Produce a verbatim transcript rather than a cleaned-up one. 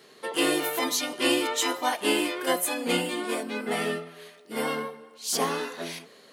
一封信，一句话，一个字，你也没留下。